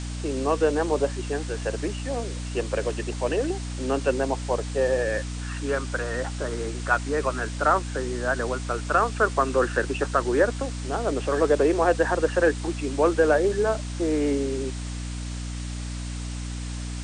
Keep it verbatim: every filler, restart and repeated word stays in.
Si no tenemos deficiencia de servicio, siempre coche disponible. No entendemos por qué siempre este hincapié con el transfer y darle vuelta al transfer cuando el servicio está cubierto. Nada, nosotros lo que pedimos es dejar de ser el punching ball de la isla y